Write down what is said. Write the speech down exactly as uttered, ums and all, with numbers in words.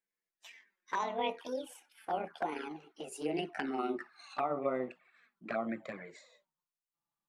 Alworthy's floor plan is unique among Harvard dormitories.